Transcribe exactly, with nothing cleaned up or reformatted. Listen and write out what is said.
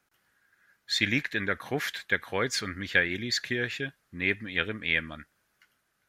Sie liegt in der Gruft der Kreuz- und Michaeliskirche neben ihrem Ehemann.